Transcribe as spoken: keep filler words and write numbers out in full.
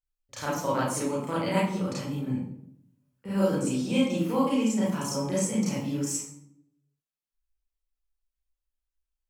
Transformation von Energieunternehmen. Hören Sie hier die vorgelesene Fassung des Interviews.